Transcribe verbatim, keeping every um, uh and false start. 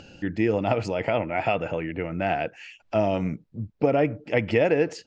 your deal. And I was like, I don't know how the hell you're doing that. Um, but I, I get it.